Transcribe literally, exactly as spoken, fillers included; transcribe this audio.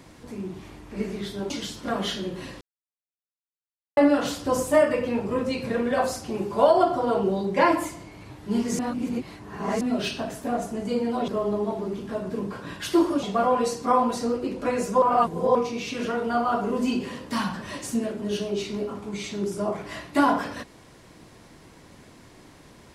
Ты, глядишь, научишь, спрашивай. Поймешь, что с эдаким в груди кремлевским колоколом лгать нельзя. Возьмешь, как страстно день и ночь в ровном облаке, как друг. Что хочешь, боролись промысел и произвола, волчище жернова груди. Так, смертной женщины опущен взор. Так,